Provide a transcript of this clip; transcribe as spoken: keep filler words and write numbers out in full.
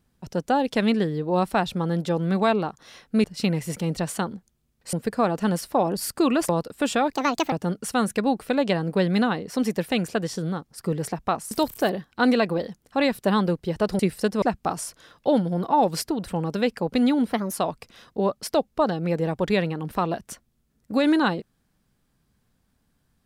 att där Kevin Lee och affärsmannen John Muella med kinesiska intressen. Hon fick höra att hennes far skulle stå att försöka verka för att den svenska bokförläggaren Gui Minhai, som sitter fängslad i Kina, skulle släppas. Dotter, Angela Gui, har i efterhand uppgett att hon syftet var att släppas om hon avstod från att väcka opinion för hans sak och stoppade medierapporteringen om fallet. Gui Minhai